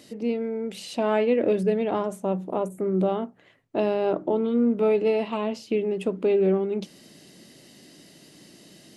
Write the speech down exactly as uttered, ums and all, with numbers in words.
Sevdiğim şair Özdemir Asaf aslında. Ee, onun böyle her şiirine çok bayılıyorum. Onun